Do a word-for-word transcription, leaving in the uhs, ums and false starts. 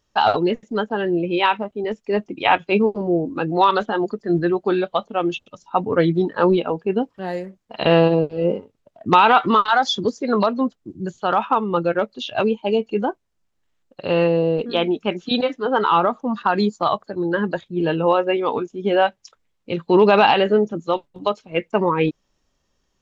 او ناس مثلا اللي هي عارفه، في ناس كده بتبقي عارفاهم ومجموعه مثلا ممكن تنزلوا كل فتره، مش اصحاب قريبين قوي او كده. ايوه. أه ما أعرف- ما اعرفش. بصي انا برضو بصراحه ما جربتش قوي حاجه كده. أه مم. يعني كان في ناس مثلا اعرفهم حريصه اكتر منها بخيله، اللي هو زي ما قلتي كده، الخروجه بقى لازم تتظبط في حته معينه.